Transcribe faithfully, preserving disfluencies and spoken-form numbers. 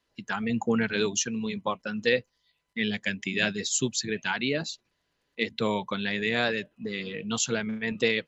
y también con una reducción muy importante en la cantidad de subsecretarias. Esto con la idea de, de no solamente